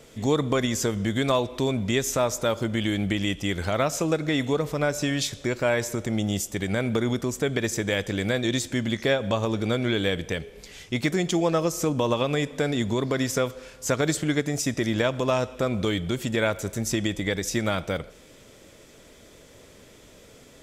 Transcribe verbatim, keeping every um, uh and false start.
Igor Borisov бүгін алтын бес саста хүбілуін белетір. Харасыларға Игор Афанасьевич Тық Айстыты министрінен бір бұтылста береседәтілінен республика бағылығынан үлеләбіті. Екетінші онағы сыл балаған айттан Игор Борисов Сақа республикатын сетерілі балағыттан дойды федерациятын себетігері сенатор.